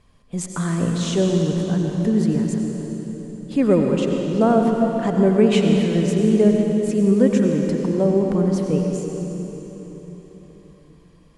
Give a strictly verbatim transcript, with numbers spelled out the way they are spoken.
His eyes shone with enthusiasm. Hero worship, love, admiration for his leader seemed literally to glow upon his face.